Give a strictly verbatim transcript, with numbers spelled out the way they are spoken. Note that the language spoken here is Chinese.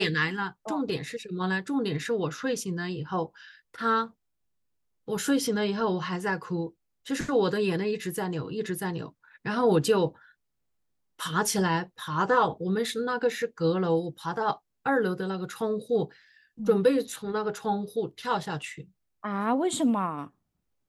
点来了，重点是什么呢？重点是我睡醒了以后，他，我睡醒了以后，我还在哭，就是我的眼泪一直在流，一直在流。然后我就爬起来，爬到我们是那个是阁楼，我爬到二楼的那个窗户，准嗯备从那个窗户跳下去。啊，为什么？